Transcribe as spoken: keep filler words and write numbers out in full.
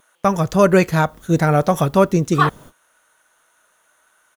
ต้องขอโทษด้วยครับคือทางเราต้องขอโทษจริงๆ